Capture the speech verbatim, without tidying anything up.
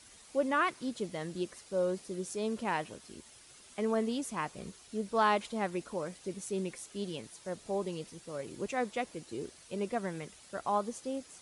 Would not each of them be exposed to the same casualties, and when these happen, be obliged to have recourse to the same expedients for upholding its authority which are objected to in a government for all the states?